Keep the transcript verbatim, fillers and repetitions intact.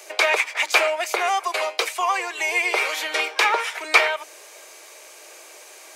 Had your ex-lover, but before you leave, usually I would never